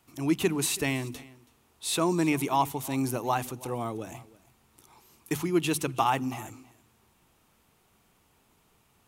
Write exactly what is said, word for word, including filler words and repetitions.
and we could withstand so many of the awful things that life would throw our way if we would just abide in him.